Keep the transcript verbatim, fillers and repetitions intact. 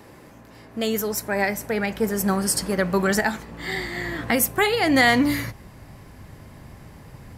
nasal spray. I spray my kids' noses to get their boogers out. I spray and then